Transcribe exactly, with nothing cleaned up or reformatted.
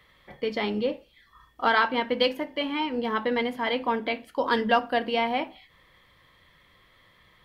करते जाएंगे। और आप यहाँ पे देख सकते हैं, यहाँ पे मैंने सारे कॉन्टैक्ट्स को अनब्लॉक कर दिया है।